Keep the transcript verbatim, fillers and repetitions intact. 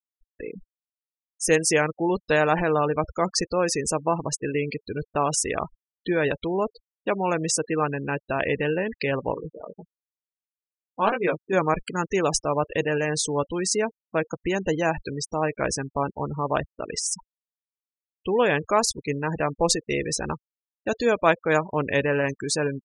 kuluttajattiin. Sen sijaan kuluttaja lähellä olivat kaksi toisiinsa vahvasti linkittynyttä asiaa, työ ja tulot, ja molemmissa tilanne näyttää edelleen kelvolliselta. Arviot työmarkkinan tilasta ovat edelleen suotuisia, vaikka pientä jäähtymistä aikaisempaan on havaittavissa. Tulojen kasvukin nähdään positiivisena, ja työpaikkoja on edelleen kyselyn